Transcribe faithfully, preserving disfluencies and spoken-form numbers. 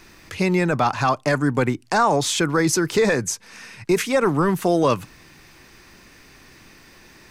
opinion about how everybody else should raise their kids. If you had a room full of